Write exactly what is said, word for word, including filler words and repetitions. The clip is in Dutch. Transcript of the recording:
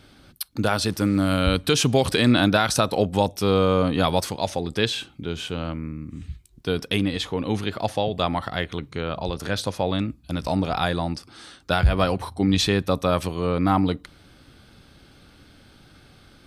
Daar zit een uh, tussenbord in en daar staat op wat, uh, ja, wat voor afval het is. Dus um, de, het ene is gewoon overig afval. Daar mag eigenlijk uh, al het restafval in. En het andere eiland, daar hebben wij op gecommuniceerd dat daar voor uh, namelijk...